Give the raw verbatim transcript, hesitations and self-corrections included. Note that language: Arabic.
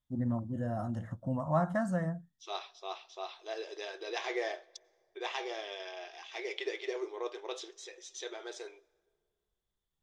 اللي موجودة عند الحكومة وهكذا يعني. صح صح صح. لا لا، ده ده ده حاجه، ده حاجه حاجه كده اكيد قوي. الامارات الامارات سابقه مثلا